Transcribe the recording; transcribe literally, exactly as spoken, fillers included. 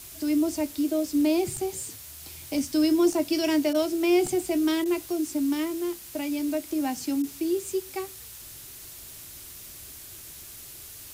Estuvimos aquí dos meses. Estuvimos aquí durante dos meses, semana con semana, trayendo activación física.